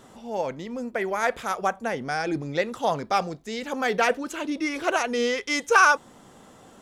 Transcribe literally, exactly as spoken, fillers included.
โอ้โหนี่มึงไปไหว้พระวัดไหนมาหรือมึงเล่นของหรือเปล่ามูจี้ทำไมได้ผู้ชายที่ดีขนาดนี้อีจับ